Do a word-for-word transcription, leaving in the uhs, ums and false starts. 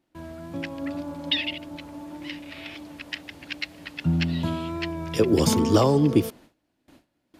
It wasn't long before